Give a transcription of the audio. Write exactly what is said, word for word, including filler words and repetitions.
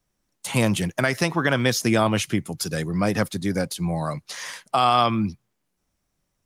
tangent. And I think we're going to miss the Amish people today. We might have to do that tomorrow. Um,